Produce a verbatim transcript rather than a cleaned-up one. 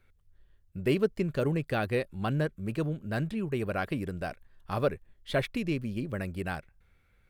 தெய்வத்தின் கருணைக்காக மன்னர் மிகவும் நன்றியுடையவராக இருந்தார், அவர் ஷஷ்டி தேவியை வணங்கினார்.